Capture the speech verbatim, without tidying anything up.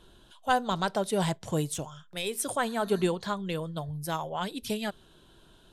后来妈妈到最后还不会抓，每一次换药就流汤流脓，你知道，我要一天要